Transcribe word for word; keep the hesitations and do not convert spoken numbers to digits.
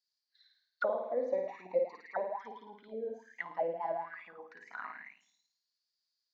Golfers are treated to breathtaking views and dynamic hole designs.